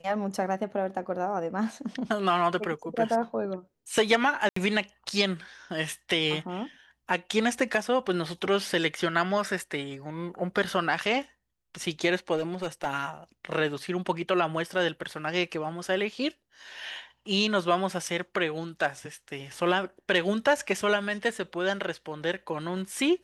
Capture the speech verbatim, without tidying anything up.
Muchas gracias por haberte acordado, además. No, no te ¿De qué se preocupes. trata el juego? Se llama Adivina quién. Este, Ajá. aquí en este caso, pues nosotros seleccionamos este un, un personaje. Si quieres, podemos hasta reducir un poquito la muestra del personaje que vamos a elegir. Y nos vamos a hacer preguntas, este, sola, preguntas que solamente se puedan responder con un sí